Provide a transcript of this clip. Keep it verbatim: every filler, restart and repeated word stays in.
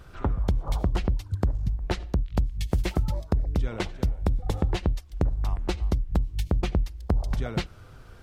Jello. Jello.